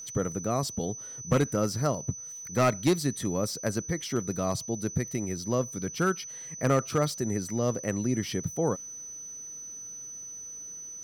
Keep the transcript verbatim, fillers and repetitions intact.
spread of the gospel, but it does help. God gives it to us as a picture of the gospel, depicting his love for the church and our trust in his love and leadership for us.